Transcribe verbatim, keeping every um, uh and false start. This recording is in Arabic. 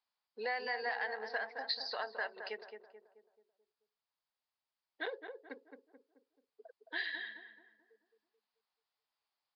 لا لا لا انا ما سألتكش السؤال ده قبل كده.